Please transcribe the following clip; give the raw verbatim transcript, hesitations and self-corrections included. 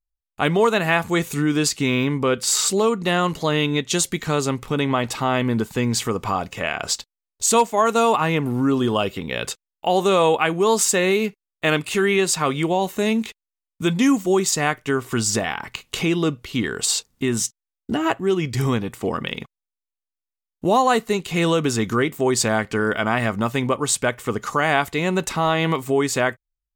I'm more than halfway through this game, but slowed down playing it just because I'm putting my time into things for the podcast. So far, though, I am really liking it. Although, I will say, and I'm curious how you all think, the new voice actor for Zack, Caleb Pierce, is not really doing it for me. While I think Caleb is a great voice actor, and I have nothing but respect for the craft and the time voice actors